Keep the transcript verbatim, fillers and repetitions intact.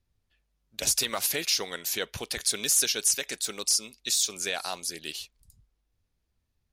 Das Thema Fälschungen für protektionistische Zwecke zu nutzen, ist schon sehr armselig.